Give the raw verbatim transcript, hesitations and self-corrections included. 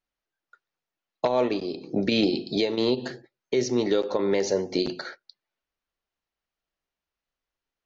Oli, vi i amic, és millor com més antic.